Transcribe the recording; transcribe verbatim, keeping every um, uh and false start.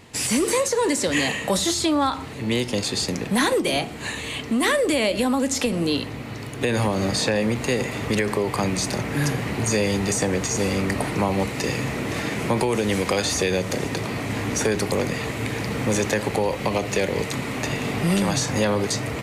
全然違うんですよね。ご出身は三重県出身で。なんでなんで山口県に？レノファの試合見て魅力を感じたって、うん、全員で攻めて全員守って、まあ、ゴールに向かう姿勢だったりとかそういうところでもう絶対ここ上がってやろうと思って来ましたね、うん、山口に。